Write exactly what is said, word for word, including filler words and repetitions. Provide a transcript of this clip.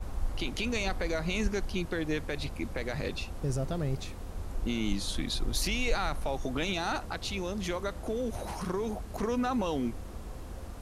Quem, quem ganhar pega a Rensga, quem perder pede, pega a Red. Exatamente. Isso, isso. Se a Falco ganhar, a Team One joga com o Cru na mão.